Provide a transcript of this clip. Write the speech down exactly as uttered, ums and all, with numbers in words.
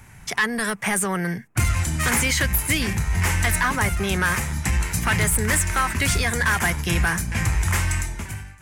andere Personen. Und sie schützt Sie als Arbeitnehmer vor dessen Missbrauch durch Ihren Arbeitgeber.